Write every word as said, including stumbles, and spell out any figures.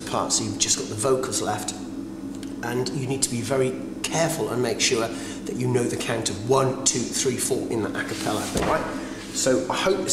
part, so you've just got the vocals left, and you need to be very careful and make sure that you know the count of one, two, three, four in the a cappella, right? So I hope